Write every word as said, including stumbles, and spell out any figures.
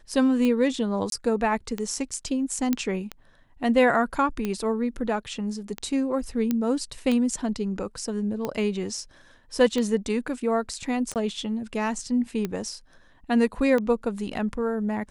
Some of the originals go back to the sixteenth century, and there are copies or reproductions of the two or three most famous hunting books of the Middle Ages, such as the Duke of York's translation of Gaston Phoebus and the Queer Book of the Emperor Max